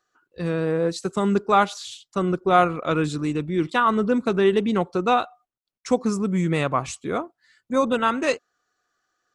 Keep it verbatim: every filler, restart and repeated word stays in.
e, işte tanıdıklar tanıdıklar aracılığıyla büyürken anladığım kadarıyla bir noktada çok hızlı büyümeye başlıyor. Ve o dönemde